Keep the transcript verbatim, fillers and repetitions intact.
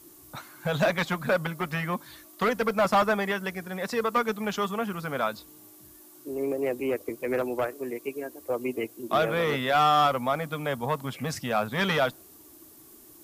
अल्लाह का शुक्र है बिल्कुल ठीक हूँ। थोड़ी तबीयत नासाज है मेरी आज, लेकिन इतनी नहीं। अच्छा ये बताओ कि तुमने शो सुना शुरू से मेरा आज? नहीं मैंने अभी एक्चुअली मेरा मोबाइल को लेके गया था तो अभी देख लिया। अरे यार मानी तुमने बहुत कुछ मिस किया आज, रियली आज